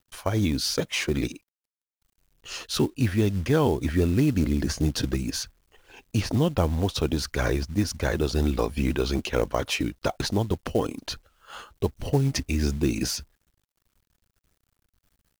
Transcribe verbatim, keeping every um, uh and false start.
you sexually. So if you're a girl, if you're a lady listening to this, it's not that most of these guys, this guy doesn't love you, doesn't care about you. That is not the point. The point is this.